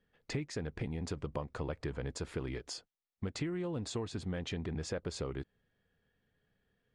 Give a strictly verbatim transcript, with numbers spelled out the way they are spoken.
Takes and opinions of the Bunk Collective and its affiliates. Material and sources mentioned in this episode is